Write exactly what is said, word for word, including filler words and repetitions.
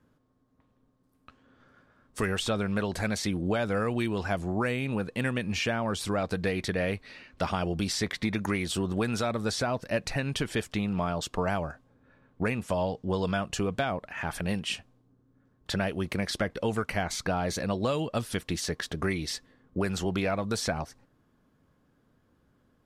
For your southern Middle Tennessee weather, we will have rain with intermittent showers throughout the day today. The high will be sixty degrees with winds out of the south at ten to fifteen miles per hour. Rainfall will amount to about half an inch. Tonight we can expect overcast skies and a low of fifty-six degrees. Winds will be out of the south